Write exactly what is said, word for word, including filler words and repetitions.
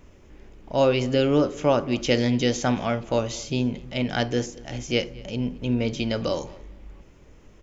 or is the road fraught with challenges some unforeseen and others as yet unimaginable